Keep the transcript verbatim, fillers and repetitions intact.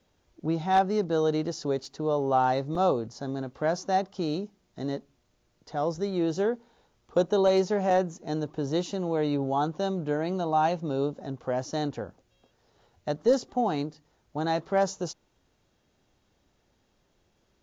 we have the ability to switch to a live mode. So I'm going to press that key, and it tells the user, put the laser heads in the position where you want them during the live move and press enter. At this point, when I press the